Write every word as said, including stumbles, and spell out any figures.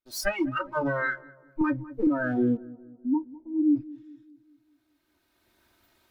the same, but uh, my, my